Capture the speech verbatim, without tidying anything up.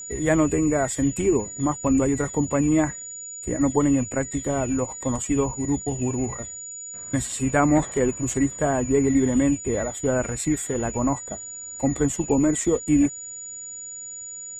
ya no tenga sentido, más cuando hay otras compañías que ya no ponen en práctica los conocidos grupos burbujas. Necesitamos que el crucerista llegue libremente a la ciudad de Recife, la conozca, compre en su comercio y